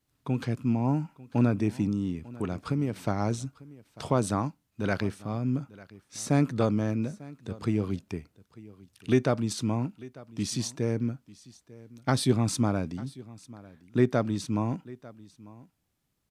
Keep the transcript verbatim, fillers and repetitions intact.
Concrètement, on a défini pour la première phase, trois ans de la réforme, cinq domaines de priorité. L'établissement du système assurance maladie, l'établissement